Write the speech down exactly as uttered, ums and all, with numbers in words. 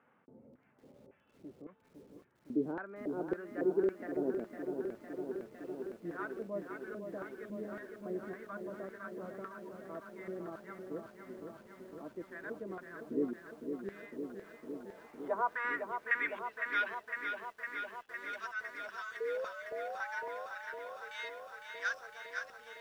बिहार में आप बेरोजगारी के लिए क्या कहना चाहते हैं? बिहार को बहुत बेरोजगारी के लिए मैं एक बात बताना चाहता हूँ आपके माध्यम से, आपके चैनल के माध्यम से। यहाँ पे यहाँ पे भी यहाँ पे यहाँ पे यहाँ पे यहाँ पे